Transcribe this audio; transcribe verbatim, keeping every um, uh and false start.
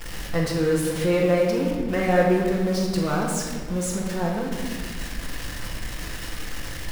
And who is the fair lady? May I be permitted to ask, Miss McIver?